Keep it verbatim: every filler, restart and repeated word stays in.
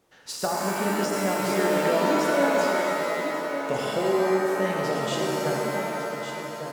Stop looking at this thing out here and go, what's that? The whole thing is on shaky ground.